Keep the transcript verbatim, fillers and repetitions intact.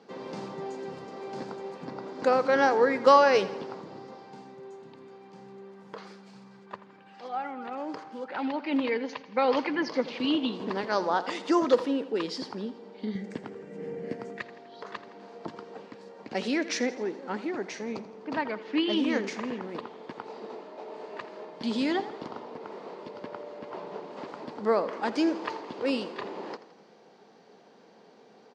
Coconut, where are you going? Oh, I don't know. Look, I'm looking here. This, bro, look at this graffiti. And I got a lot. Yo, the thing. Wait, is this me? I hear a train. Wait, I hear a train. Look at that graffiti. I hear a train. Wait. Do you hear that? Bro, I think. Wait.